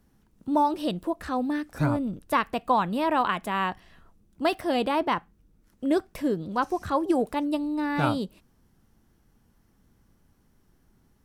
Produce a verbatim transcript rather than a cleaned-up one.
มองเห็นพวกเขามากขึ้นจากแต่ก่อนเนี่ยเราอาจจะไม่เคยได้แบบนึกถึงว่าพวกเขาอยู่กันยังไง